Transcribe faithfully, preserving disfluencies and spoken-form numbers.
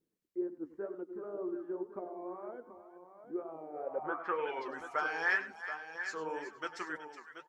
It's the seven club is your card. You are the Metro Refined. So Metro Refined.